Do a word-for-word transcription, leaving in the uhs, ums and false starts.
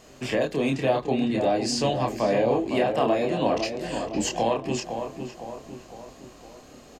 projeto entre a comunidade São Rafael e a Atalaia do Norte. Os corpos